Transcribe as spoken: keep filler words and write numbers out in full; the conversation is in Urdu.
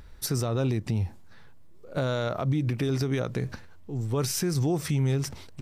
سے زیادہ لیتی ہیں, ابھی ڈیٹیل سے بھی آتے ہیں, ورسز وہ فیمیلز